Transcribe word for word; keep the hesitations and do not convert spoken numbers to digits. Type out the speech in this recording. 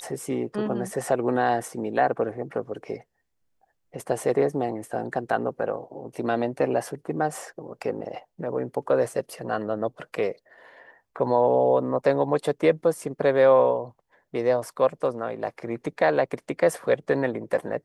sé si tú Ujú. conoces alguna similar, por ejemplo, porque estas series me han estado encantando, pero últimamente las últimas como que me, me voy un poco decepcionando, ¿no? Porque como no tengo mucho tiempo, siempre veo videos cortos, ¿no? Y la crítica, la crítica es fuerte en el internet.